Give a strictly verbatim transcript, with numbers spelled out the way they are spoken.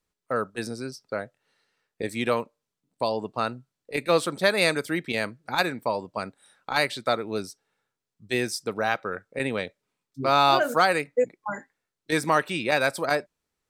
or businesses, sorry, if you don't follow the pun. It goes from ten a.m. to three p.m. I didn't follow the pun. I actually thought it was Biz the rapper. Anyway, uh, Friday, Biz Markie. Yeah, that's what I,